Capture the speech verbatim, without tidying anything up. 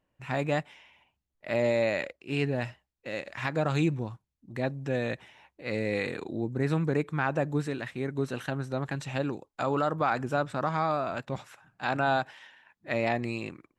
حاجة آه ايه ده، آه حاجة رهيبة بجد. آه وبريزون بريك ما عدا الجزء الأخير، الجزء الخامس ده ما كانش حلو. أول أربع أجزاء بصراحة تحفة. أنا آه يعني